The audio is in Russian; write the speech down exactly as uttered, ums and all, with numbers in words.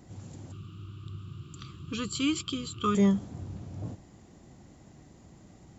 житейские истории